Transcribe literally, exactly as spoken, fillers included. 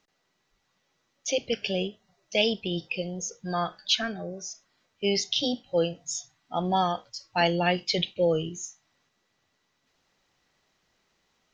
Typically, day beacons mark channels whose key points are marked by lighted buoys.